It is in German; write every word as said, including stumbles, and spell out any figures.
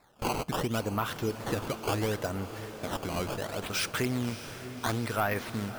das immer gemacht wird, ist ja für alle dann das Gleiche. Also springen, angreifen,